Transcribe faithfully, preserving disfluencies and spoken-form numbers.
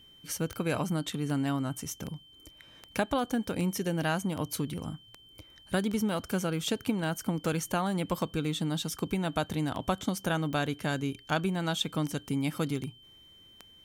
ich svedkovia označili za neonacistov. Kapela tento incident rázne odsúdila. Radi by sme odkázali všetkým náckom, ktorí stále nepochopili, že naša skupina patrí na opačnú stranu barikády, aby na naše koncerty nechodili.